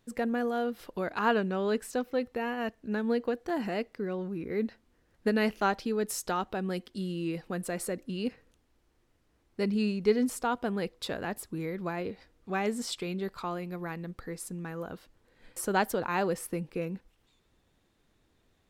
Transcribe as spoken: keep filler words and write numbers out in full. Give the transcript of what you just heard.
gun, my love, or I don't know, like stuff like that. And I'm like, what the heck, real weird. Then I thought he would stop. I'm like, E, once I said E. Then he didn't stop. I'm like, ch, that's weird. Why why is a stranger calling a random person my love? So that's what I was thinking.